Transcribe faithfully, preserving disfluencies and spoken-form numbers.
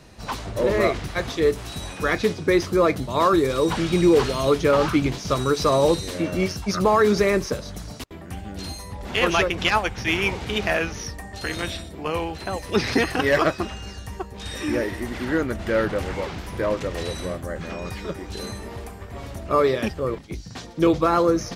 Oh, hey, Ratchet. Ratchet's basically like Mario. He can do a wall jump, he can somersault. Yeah. He, he's, he's Mario's ancestor. Mm-hmm. And like in Galaxy, he has pretty much low health. Yeah. Yeah, if you're in the Daredevil, Daredevil run right now, it's ridiculous. Oh yeah, totally. Novalis,